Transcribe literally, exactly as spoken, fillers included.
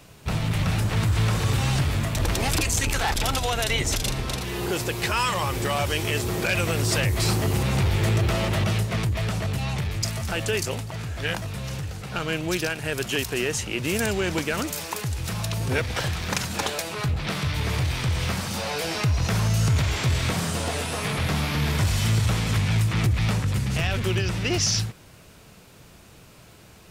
You have to get sick of that. Wonder why that is. Because the car I'm driving is better than sex. Hey, Diesel. Yeah? I mean, we don't have a G P S here. Do you know where we're going? Yep. How good is this?